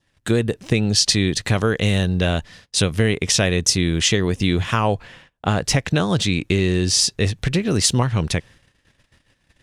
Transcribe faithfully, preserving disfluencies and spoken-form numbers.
good things to, to cover. And uh, so very excited to share with you how uh, technology is, is particularly smart home tech,